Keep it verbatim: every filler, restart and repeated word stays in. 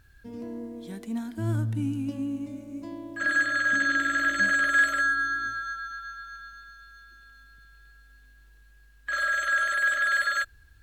Για την αγάπη.